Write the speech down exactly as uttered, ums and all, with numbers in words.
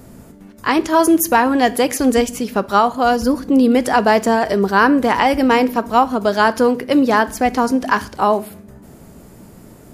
eintausendzweihundertsechsundsechzig Verbraucher suchten die Mitarbeiter im Rahmen der allgemeinen Verbraucherberatung im Jahr zweitausendacht auf.